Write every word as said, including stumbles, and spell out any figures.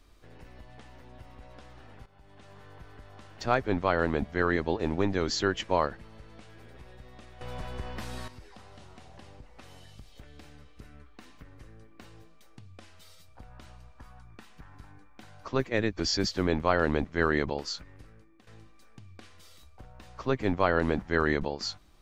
Type environment variable in Windows search bar. Click Edit the system environment variables. Click Environment Variables.